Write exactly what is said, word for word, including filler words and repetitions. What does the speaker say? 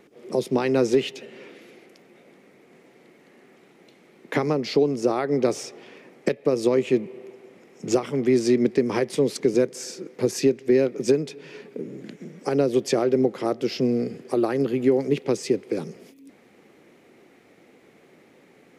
aus meiner Sicht kann man schon sagen, dass etwa solche Sachen, wie sie mit dem Heizungsgesetz passiert sind, einer sozialdemokratischen Alleinregierung nicht passiert wären.